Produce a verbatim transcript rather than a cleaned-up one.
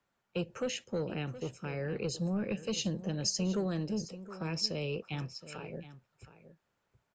A push-pull amplifier is more efficient than a single-ended Class A amplifier.